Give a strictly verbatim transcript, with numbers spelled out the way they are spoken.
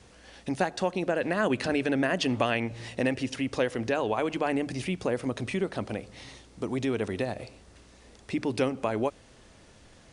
In fact, talking about it now, we can't even imagine buying an M P three player from Dell. Why would you buy an M P three player from a computer company? But we do it every day. People don't buy what